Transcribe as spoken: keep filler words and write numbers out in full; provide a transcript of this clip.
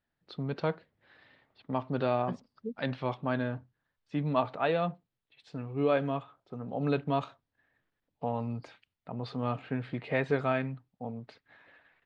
zum Mittag. Ich mache mir da Was? einfach meine sieben, acht Eier, die ich zu einem Rührei mache, zu einem Omelett mache. Und da muss immer schön viel Käse rein und